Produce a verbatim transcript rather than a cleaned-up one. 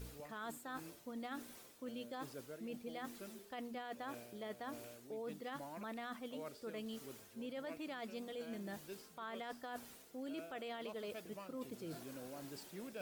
ഖാസ, ഹുന, കുലിക, മിഥില, കൻഡാത, ലത, ഓദ്ര, മനാഹലി തുടങ്ങി നിരവധി രാജ്യങ്ങളിൽ നിന്ന് പാലാക്കാർ കൂലിപ്പടയാളികളെ റിക്രൂട്ട് ചെയ്തു.